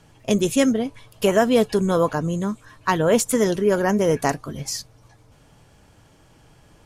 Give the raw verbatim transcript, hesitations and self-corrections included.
En diciembre quedó abierto un nuevo camino al oeste del río Grande de Tárcoles.